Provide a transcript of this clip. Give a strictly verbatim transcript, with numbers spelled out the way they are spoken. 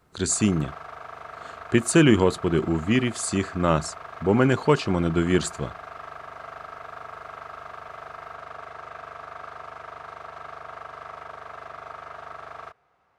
Кресіння. Підсилюй, Господи, у вірі всіх нас, бо ми не хочемо недовірства.